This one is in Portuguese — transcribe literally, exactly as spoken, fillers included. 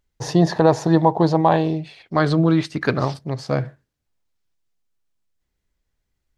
Sim, se calhar seria uma coisa mais, mais humorística, não? Não sei.